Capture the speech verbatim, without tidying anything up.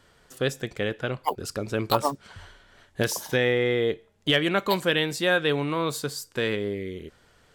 Fest en Querétaro, descansa en paz. Este, y había una conferencia de unos, este,